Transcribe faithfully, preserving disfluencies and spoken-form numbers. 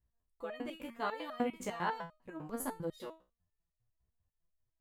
குழந்தைக்கு காயம் ஆறிடுச்சா? ரொம்ப சந்தோஷம்.